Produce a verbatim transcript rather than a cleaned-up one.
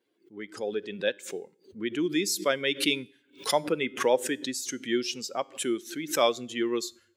We call it in that form. We do this by making company profit distributions up to three thousand euros